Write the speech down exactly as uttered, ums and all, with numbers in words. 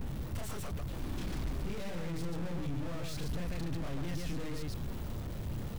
The area is already worst affected by yesterday's